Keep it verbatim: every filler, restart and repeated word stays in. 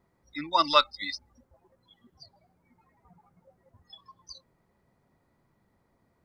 in one lock twist.